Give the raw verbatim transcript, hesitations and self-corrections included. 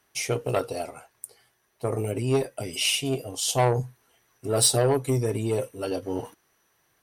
xopa la terra, tornaria a eixir el sol i la saó cridaria la llavor.